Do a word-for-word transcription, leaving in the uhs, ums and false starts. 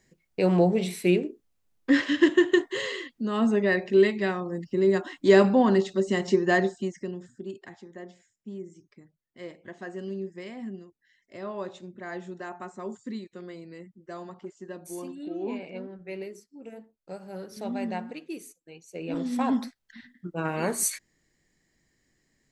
Eu morro de frio. Nossa, cara, que legal, velho, que legal. E é bom, né? Tipo assim, atividade física no frio, atividade física, é, pra fazer no inverno é ótimo pra ajudar a passar o frio também, né? Dar uma aquecida boa no Sim, é, é corpo. uma belezura. Aham, só vai dar Uhum. preguiça, né? Isso aí é um fato. Mas